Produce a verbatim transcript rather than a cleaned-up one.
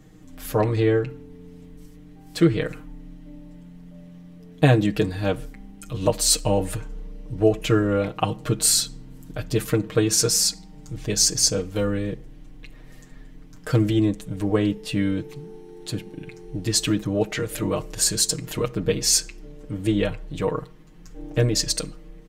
from here to here. And you can have lots of water outputs at different places. This is a very convenient way to, to distribute water throughout the system, throughout the base, via your M E system.